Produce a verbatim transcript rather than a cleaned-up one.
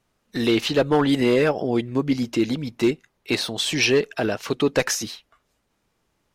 Les filaments linéaires ont une mobilité limitée et sont sujets à la phototaxie.